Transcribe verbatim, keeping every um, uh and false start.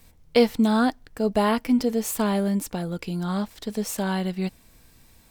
If not, go back into the silence by looking off to the side of your